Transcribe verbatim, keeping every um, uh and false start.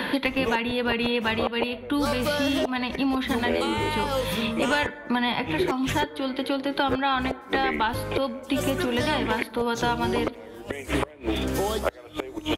সেটাকে বাড়িয়ে বাড়িয়ে বাড়িয়ে বাড়িয়ে একটু বেশি মানে ইমোশনালি দিচ্ছো। এবার মানে একটা সংসার চলতে চলতে তো আমরা অনেকটা বাস্তব দিকে চলে যাই, বাস্তবতা আমাদের